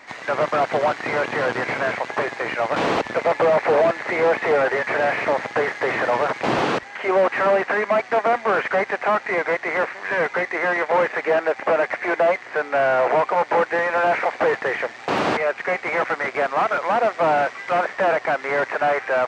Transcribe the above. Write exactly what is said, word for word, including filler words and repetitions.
November Alpha one Sierra Sierra, the International Space Station, over. November Alpha one Sierra Sierra, the International Space Station, over. Kilo Charlie three, Mike November. It's great to talk to you. Great to hear from you. Great to hear your voice again. It's been a few nights, and uh, welcome aboard the International Space Station. Yeah, it's great to hear from you again. A lot of, a lot of, uh, lot of static on the air tonight. Uh,